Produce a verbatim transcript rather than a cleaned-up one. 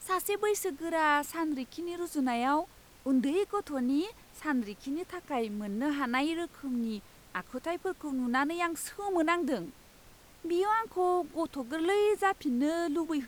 सासे बैसोगोरा सानरिखिनि रुजुनायाव उन्दै गथ'नि सानरिखिनि थाखाय मोन्नो हानाय रोखोमनि आखुथायफोरखौ नुनानै आं सोमोनांदों। बियो आंखौ गथ' गोरलै जाफिन्नो लुबैहोदों।